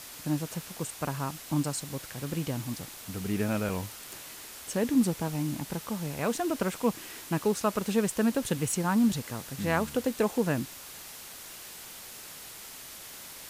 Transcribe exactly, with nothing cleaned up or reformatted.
Organizace Fokus Praha, Honza Sobotka. Dobrý den, Honzo. Dobrý den, Adélo. Co je Dům zotavení a pro koho je? Já už jsem to trošku nakousla, protože vy jste mi to před vysíláním říkal, takže já už to teď trochu vím.